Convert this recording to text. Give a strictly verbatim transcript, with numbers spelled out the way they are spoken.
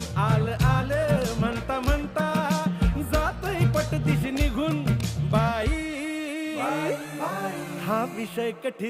आलं आलं म्हणता म्हणता जातोय पटदिशी निघून बाई, हा विषय कठीण